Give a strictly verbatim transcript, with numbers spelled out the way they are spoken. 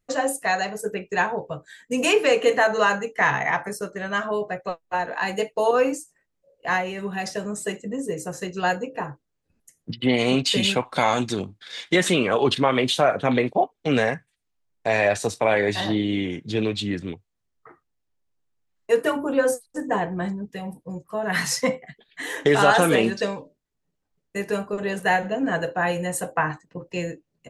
da escada, aí você tem que tirar a roupa. Ninguém vê quem tá do lado de cá. A pessoa tirando a roupa, é claro. Aí depois, aí o resto eu não sei te dizer, só sei do lado de cá. E Gente, tem. chocado. E assim, ultimamente tá, tá bem comum, né? É, essas praias É, de, de nudismo. eu tenho curiosidade, mas não tenho um, coragem. Falar sério, eu Exatamente. tenho, eu tenho uma curiosidade danada para ir nessa parte, porque